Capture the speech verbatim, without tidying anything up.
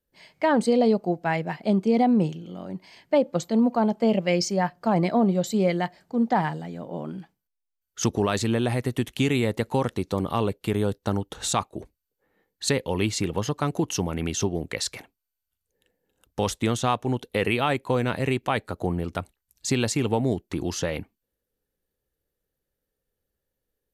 Käyn siellä joku päivä, en tiedä milloin. Veipposten mukana terveisiä, kai ne on jo siellä, kun täällä jo on. Sukulaisille lähetetyt kirjeet ja kortit on allekirjoittanut Saku. Se oli Silvosokan kutsumanimi suvun kesken. Posti on saapunut eri aikoina eri paikkakunnilta, sillä Silvo muutti usein.